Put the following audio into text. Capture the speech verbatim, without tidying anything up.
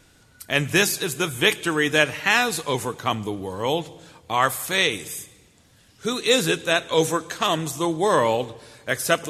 And this is the victory that has overcome the world, our faith. Who is it that overcomes the world except